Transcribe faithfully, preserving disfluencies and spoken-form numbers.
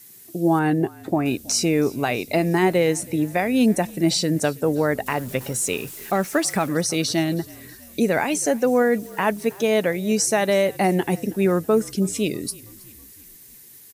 one point two light, and that is the varying definitions of the word advocacy. Our first conversation, either I said the word advocate or you said it, and I think we were both confused.